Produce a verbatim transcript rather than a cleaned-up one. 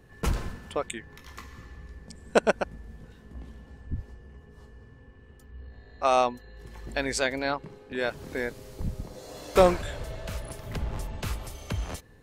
Fuck you. um, any second now? Yeah, did. Dunk.